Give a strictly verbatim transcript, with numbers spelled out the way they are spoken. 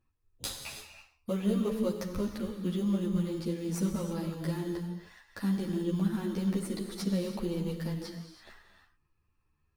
Orurembo Fort Portal ruri omuri burengyerwa-izooba bwa Uganda kandi nirumwe aha ndembe ezirikukirayo kureebeka gye.